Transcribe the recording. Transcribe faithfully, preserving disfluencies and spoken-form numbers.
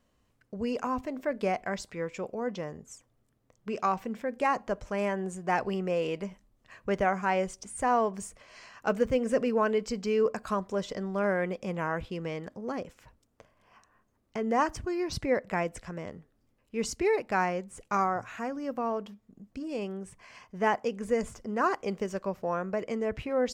We often forget our spiritual origins. We often forget the plans that we made with our highest selves of the things that we wanted to do, accomplish, and learn in our human life. And that's where your spirit guides come in. Your spirit guides are highly evolved beings that exist not in physical form, but in their pure